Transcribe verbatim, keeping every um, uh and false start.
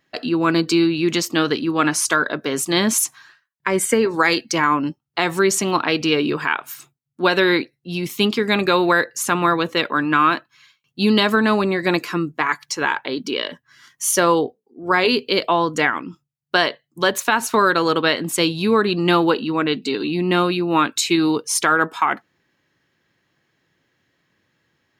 you want to do, you just know that you want to start a business, I say write down every single idea you have. Whether you think you're going to go where, somewhere with it or not, you never know when you're going to come back to that idea. So write it all down. But let's fast forward a little bit and say you already know what you want to do. You know you want to start a podcast.